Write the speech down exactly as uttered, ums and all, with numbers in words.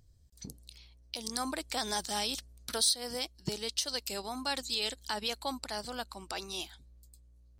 El nombre Canadair procede del hecho de que Bombardier había comprado la compañía.